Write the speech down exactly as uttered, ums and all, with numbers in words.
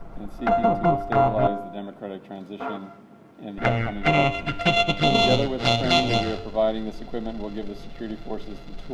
and seeking to stabilize the democratic transition and the upcoming elections. Together with the training that we are providing, this equipment will give the security forces the tools